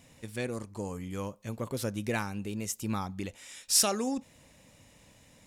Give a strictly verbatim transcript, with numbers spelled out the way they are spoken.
è vero orgoglio, è un qualcosa di grande, inestimabile. Salute